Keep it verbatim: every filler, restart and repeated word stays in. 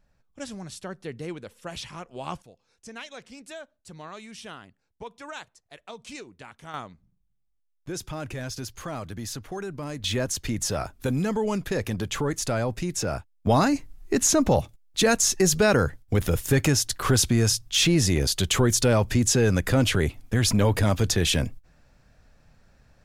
Who doesn't want to start their day with a fresh, hot waffle? Tonight, La Quinta, tomorrow you shine. Book direct at L Q dot com. This podcast is proud to be supported by Jets Pizza, the number one pick in Detroit-style pizza. Why? It's simple. Jets is better. With the thickest, crispiest, cheesiest Detroit-style pizza in the country, there's no competition.